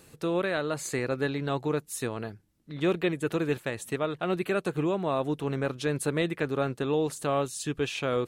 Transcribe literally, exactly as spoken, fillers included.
alla sera dell'inaugurazione. Gli organizzatori del festival hanno dichiarato che l'uomo ha avuto un'emergenza medica durante l'All Stars Super Show